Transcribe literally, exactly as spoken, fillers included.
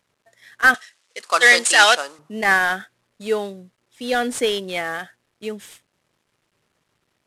Ah, it turns out Confrontation. na yung fiancé niya, yung f